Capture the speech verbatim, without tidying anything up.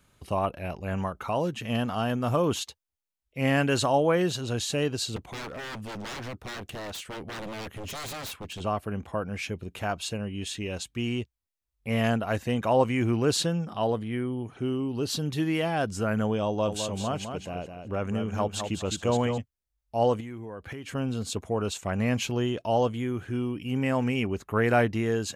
Thought at Landmark College, and I am the host. And as always, as I say, this is a part of the larger podcast, Straight White American Jesus, which is offered in partnership with Cap Center U C S B. And I thank all of you who listen, all of you who listen to the ads that I know we all love, love so, much, so much, but that, that revenue, revenue helps, helps keep us keep going. going. All of you who are patrons and support us financially, all of you who email me with great ideas